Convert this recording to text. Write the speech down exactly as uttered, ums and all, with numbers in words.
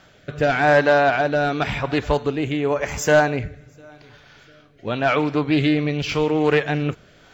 تعالى على محض فضله وإحسانه، ونعوذ به من شرور أنفسنا